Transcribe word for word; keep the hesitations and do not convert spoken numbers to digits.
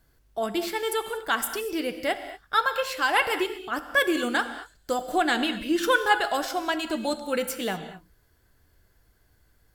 অডিশনে যখন casting director আমাকে সারাটা দিন পাত্তা দিল না, তখন আমি ভীষণভাবে অসম্মানিত বোধ করেছিলাম।